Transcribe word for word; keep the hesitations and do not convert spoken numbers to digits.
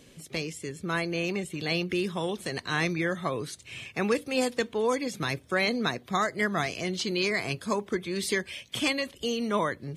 Spaces. My name is Elaine B. Holtz, and I'm your host. And with me at the board is my friend, my partner, my engineer, and co-producer, Kenneth E. Norton.